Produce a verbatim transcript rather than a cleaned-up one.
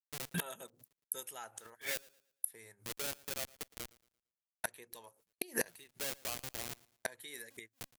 تطلع تروح فين؟ اكيد طبعا. اكيد اكيد. اكيد اكيد.